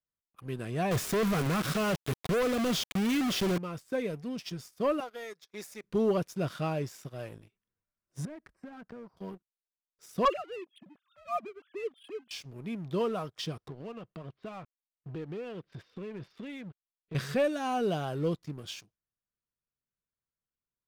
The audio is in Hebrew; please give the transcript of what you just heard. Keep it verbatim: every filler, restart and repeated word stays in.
מניה הסב הנחת לכל המשקיעים שלמעשה ידעו שסולארג' היא סיפור הצלחה ישראלי. זה קצה הקרחון. סולארג' שמונים דולר כשהקורונה פרצה במרץ עשרים עשרים, החלה לעלות עם השוק.